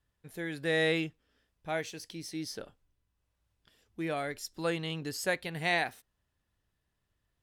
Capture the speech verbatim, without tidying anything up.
Thursday, Parshas Ki Sisa. We are explaining the second half